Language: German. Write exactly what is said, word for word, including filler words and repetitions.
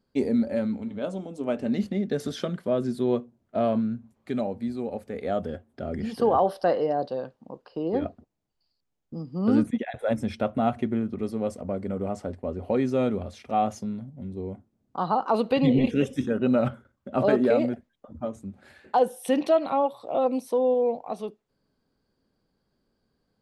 im ähm, Universum und so weiter nicht. Nee, das ist schon quasi so, ähm, genau, wie so auf der Erde Wie so dargestellt. auf der Erde. Okay. Ja. Also Mhm. jetzt nicht eins zu eins eine Stadt nachgebildet oder sowas, aber genau, du hast halt quasi Häuser, du hast Straßen und so. Aha, also bin Wenn ich mich ich, richtig erinnere. Aber ja, okay. mit passen. Also sind dann auch ähm, so, also